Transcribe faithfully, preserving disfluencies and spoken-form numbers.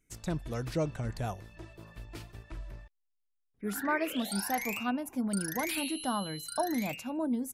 Templar drug cartel. Your smartest, most insightful comments can win you one hundred dollars only at Tomo News.